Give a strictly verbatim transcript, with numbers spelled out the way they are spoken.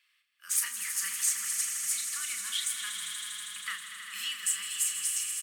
самих зависимостей на территории нашей страны. Итак, виды зависимости